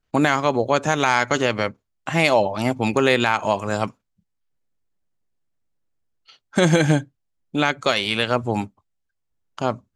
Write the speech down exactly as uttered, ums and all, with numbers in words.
หัวหน้าเขาก็บอกว่าถ้าลาก็จะแบบให้ออกเงี้ยผมก็เลยลาออกเลยครับลาก่อยเลยครับผมครับ